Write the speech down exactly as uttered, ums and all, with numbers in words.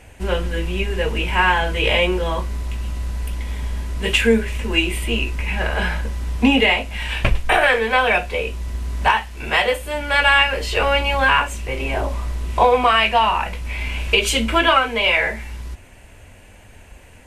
of the view that we have, the angle, the truth we seek. Uh, new day. And another update. That medicine that I was showing you last video, oh my god. It should put on there